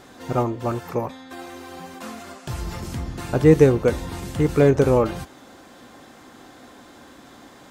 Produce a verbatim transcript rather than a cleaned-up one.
around one crore. Ajay Devgan, he played the role.